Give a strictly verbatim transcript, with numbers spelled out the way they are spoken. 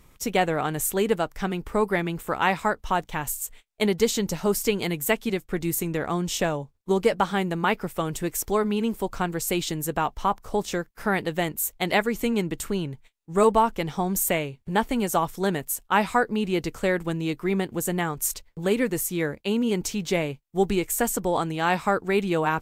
together on a slate of upcoming programming for iHeart Podcasts. In addition to hosting and executive producing their own show, we'll get behind the microphone to explore meaningful conversations about pop culture, current events, and everything in between. Robach and Holmes say, "Nothing is off limits," iHeartMedia declared when the agreement was announced. Later this year, Amy and T J will be accessible on the iHeartRadio app